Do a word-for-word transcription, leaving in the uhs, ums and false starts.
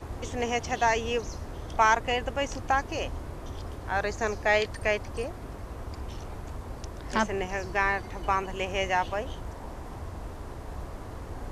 इसने है छदा ये पार कर दे सुता के और ऐसा काट काट के इसने है गांठ बांध ले है जा पाई।